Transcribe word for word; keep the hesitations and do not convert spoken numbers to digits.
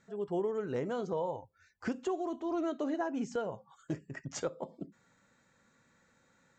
가지고 도로를 내면서 그쪽으로 뚫으면 또 회답이 있어요. 그쵸?